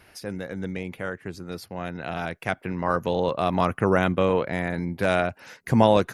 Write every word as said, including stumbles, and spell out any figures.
and the and the main characters in this one, uh, Captain Marvel, uh, Monica Rambeau, and uh, Kamala